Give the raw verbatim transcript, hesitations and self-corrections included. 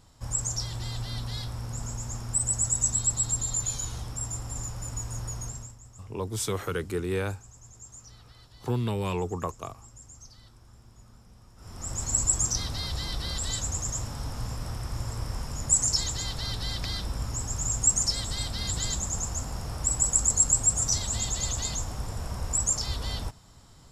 lagu soo xirogeliyaa runna waa lagu dhaqaa